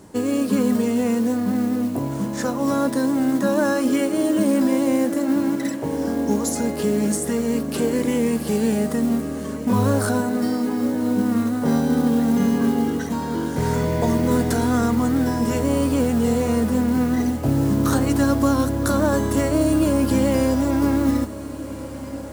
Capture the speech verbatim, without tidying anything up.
Егеменің жауладың да елемедің, осы кезде керек едің маған. Ұнатамын деген едің, қайда баққа тең